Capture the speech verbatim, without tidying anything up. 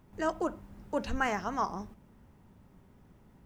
แล้วอุดอุดทำไมอะคะหมอ